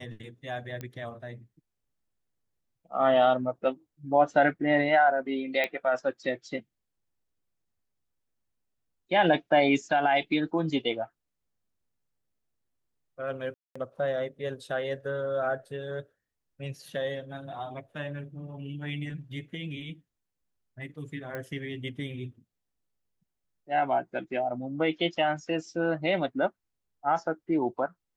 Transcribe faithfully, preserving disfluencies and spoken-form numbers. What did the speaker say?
देखते हैं अभी अभी क्या होता है। हाँ यार, मतलब बहुत सारे प्लेयर हैं यार अभी इंडिया के पास अच्छे अच्छे। क्या लगता है इस साल आईपीएल कौन जीतेगा? पर मेरे को लगता है आईपीएल शायद आज मीन्स शायद मैं- लगता है मेरे को मुंबई इंडियंस जीतेंगी, नहीं तो फिर आरसीबी जीतेंगी। क्या बात करते हो यार, मुंबई के चांसेस है मतलब, आ सकती है ऊपर।